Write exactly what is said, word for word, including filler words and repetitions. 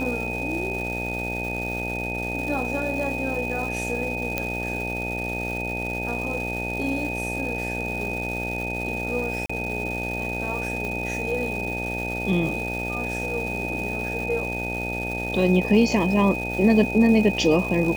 嗯，你想象一下，你有一张十厘米的纸，然后第一次是一个是哎不要十厘米，十一厘米，嗯，一个是五，一个是六。对，你可以想象那个那那个折痕，如